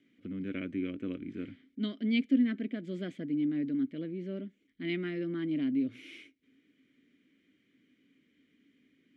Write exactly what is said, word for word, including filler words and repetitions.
pnúť rádio a televízor? No, niektorí napríklad zo zásady nemajú doma televízor a nemajú doma ani rádio.